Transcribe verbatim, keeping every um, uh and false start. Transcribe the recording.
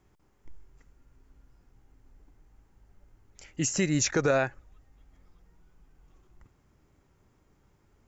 истеричка да